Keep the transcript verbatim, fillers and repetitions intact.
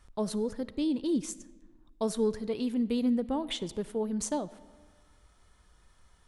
Oswald had been east. Oswald had even been in the Berkshires before himself.